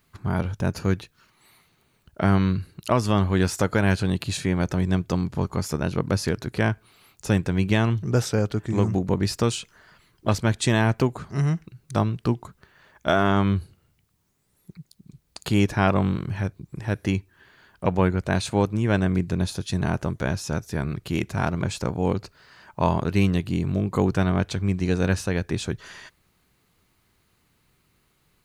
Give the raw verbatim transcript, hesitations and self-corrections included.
már. Tehát, hogy um, az van, hogy azt a karácsonyi kisfilmet, amit nem tudom, a podcast adásban beszéltük el, szerintem igen. Beszéltük, igen. Logbookba biztos. Azt megcsináltuk, uh-huh. damtuk. Um, két-három het, heti abolygotás volt. Nyilván nem minden este csináltam, persze, hát ilyen két-három este volt a lényegi munka után, mert csak mindig ez a reszegetés, hogy